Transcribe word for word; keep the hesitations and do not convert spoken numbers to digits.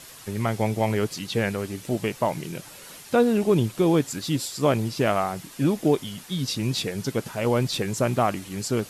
已经卖光光了，有几千人都已经付费报名了。但是如果你各位仔细算一下啦，如果以疫情前这个台湾前三大旅行社